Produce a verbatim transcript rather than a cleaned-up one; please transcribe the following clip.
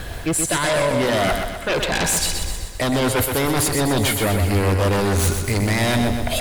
style yeah. protest. And there's a famous image from here that is a man